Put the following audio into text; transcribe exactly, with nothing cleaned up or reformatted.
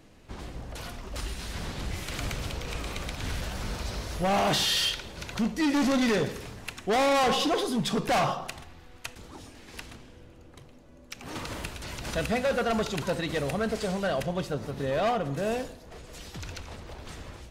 와, 씨. 극딜 대전이네. 와, 힐 없었으면 졌다. 자, 팬가드 다들 한 번씩 좀 부탁드릴게요. 화면 터치 상단에 업 한 번씩 다 부탁드려요, 여러분들.